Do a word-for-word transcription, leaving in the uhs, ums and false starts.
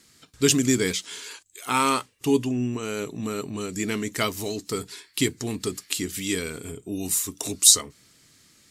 dois mil e dez. Há toda uma, uma, uma dinâmica à volta que aponta de que havia, houve corrupção.